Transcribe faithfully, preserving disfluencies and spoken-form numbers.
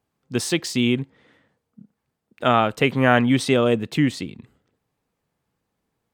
the six seed, uh, taking on U C L A, the two seed.